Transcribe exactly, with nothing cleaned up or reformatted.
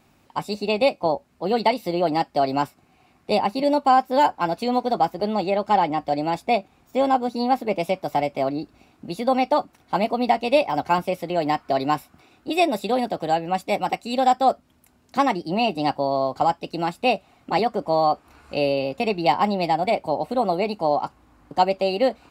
足ひれでこう泳いだりするようになっております。で、アヒルのパーツはあの注目度抜群のイエローカラーになっておりまして、必要な部品は全てセットされており、ビシ止めとはめ込みだけであの完成するようになっております。以前の白いのと比べまして、また黄色だとかなりイメージがこう変わってきまして、まあ、よくこう、えー、テレビやアニメなどでこうお風呂の上にこう浮かべている